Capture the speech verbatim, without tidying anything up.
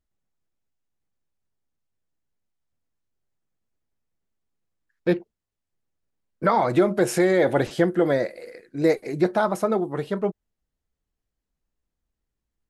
Eh, No, yo empecé, por ejemplo, me, le- yo estaba pasando, por ejemplo,